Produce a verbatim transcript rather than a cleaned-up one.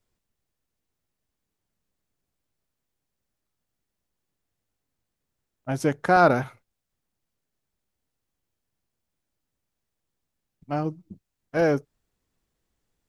Mas é, cara, mas eu- é,